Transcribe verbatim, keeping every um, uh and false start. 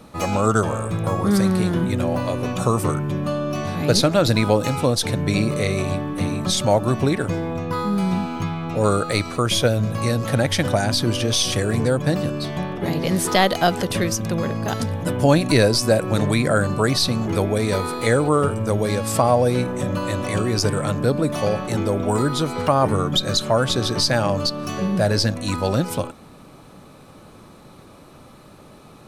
a murderer, or we're mm. thinking, you know, of a pervert. Right. But sometimes an evil influence can be a, a small group leader mm. or a person in connection class who's just sharing their opinions. Right, instead of the truths of the Word of God. The point is that when we are embracing the way of error, the way of folly, and, and areas that are unbiblical, in the words of Proverbs, as harsh as it sounds, mm. that is an evil influence.